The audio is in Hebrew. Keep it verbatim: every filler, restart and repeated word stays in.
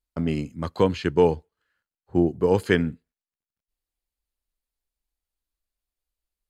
ממקום שבו הוא באופן